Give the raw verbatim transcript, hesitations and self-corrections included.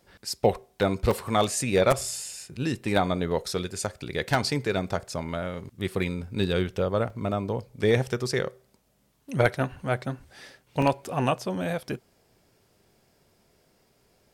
sporten professionaliseras lite grann nu också, lite sakteliga. Kanske inte i den takt som eh, vi får in nya utövare, men ändå. Det är häftigt att se. Verkligen, verkligen. Och något annat som är häftigt?